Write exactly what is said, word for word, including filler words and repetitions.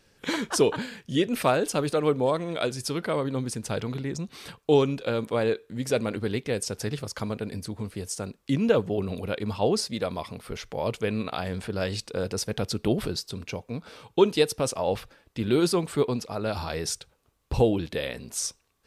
So, jedenfalls habe ich dann heute Morgen, als ich zurückkam, habe ich noch ein bisschen Zeitung gelesen und äh, weil, wie gesagt, man überlegt ja jetzt tatsächlich, was kann man dann in Zukunft jetzt dann in der Wohnung oder im Haus wieder machen für Sport, wenn einem vielleicht äh, das Wetter zu doof ist zum Joggen. Und jetzt pass auf, die Lösung für uns alle heißt Pole Dance.